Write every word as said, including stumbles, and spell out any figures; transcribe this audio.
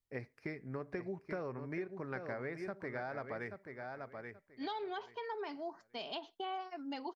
Es que no te gusta dormir con la cabeza pegada a la pared. Pegada a la pared. No, no es que no me guste, es que me gusta